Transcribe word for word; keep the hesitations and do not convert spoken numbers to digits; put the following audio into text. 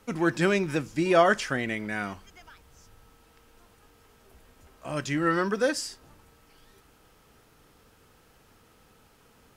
Dude, we're doing the V R training now. Oh, do you remember this?